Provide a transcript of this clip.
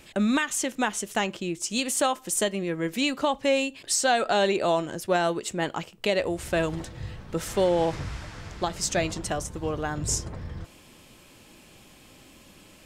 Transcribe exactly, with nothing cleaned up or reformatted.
A massive, massive thank you to Ubisoft for sending me a review copy so early on as well, which meant I could get it all filmed before Life is Strange and Tales of the Borderlands.